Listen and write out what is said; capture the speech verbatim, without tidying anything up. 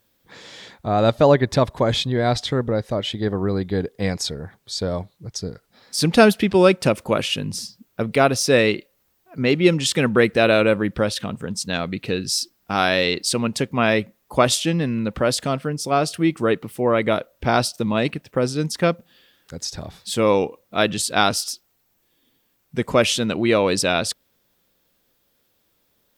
Uh, that felt like a tough question you asked her, but I thought she gave a really good answer. So that's it. Sometimes people like tough questions. I've got to say, maybe I'm just going to break that out every press conference now, because I someone took my question in the press conference last week right before I got past the mic at the President's Cup. That's tough. So I just asked the question that we always ask.